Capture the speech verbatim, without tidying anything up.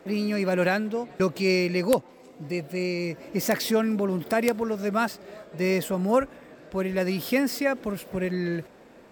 Niño y valorando lo que legó desde esa acción voluntaria por los demás, de su amor por la dirigencia, por, por el